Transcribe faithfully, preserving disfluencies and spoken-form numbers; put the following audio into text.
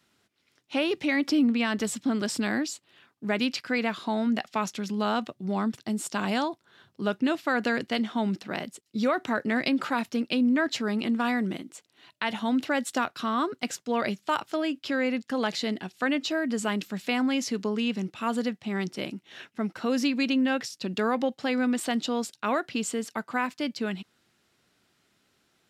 Hey, Parenting Beyond Discipline listeners. Ready to create a home that fosters love, warmth, and style? Look no further than Home Threads, your partner in crafting a nurturing environment. At home threads dot com, explore a thoughtfully curated collection of furniture designed for families who believe in positive parenting. From cozy reading nooks to durable playroom essentials, our pieces are crafted to enhance